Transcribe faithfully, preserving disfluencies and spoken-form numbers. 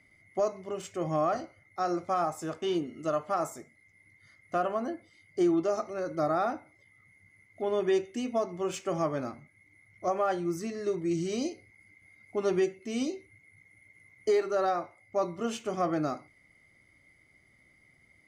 পথভ্রষ্ট হয় আল ফাসিকিন, যারা ফাসিক। তার মানে এই উদাহরণের দ্বারা কোনো ব্যক্তি পথভ্রষ্ট হবে না। ওমা ইউজিল্লু বিহি, কোনো ব্যক্তি এর দ্বারা পথভ্রষ্ট হবে না।